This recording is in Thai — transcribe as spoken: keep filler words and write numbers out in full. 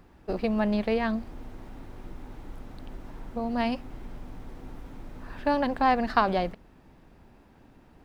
หรือพิมพ์วันนี้หรือยังรู้ไหมเรื่องนั้นกลายเป็นข่าวใหญ่